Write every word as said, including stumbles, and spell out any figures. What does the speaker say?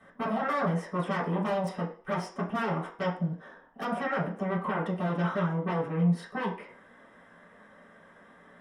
When Hermanis was ready, Rainsford pressed the play-off button, and for a moment the recorder gave a high, wavering squeak.